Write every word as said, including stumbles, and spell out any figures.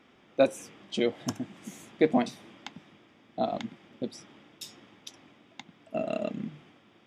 That's true. Good point. Um, oops. Um,